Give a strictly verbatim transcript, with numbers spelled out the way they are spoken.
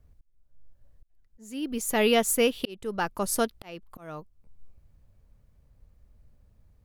যি বিচাৰি আছে সেইটো বাকচত টাইপ কৰক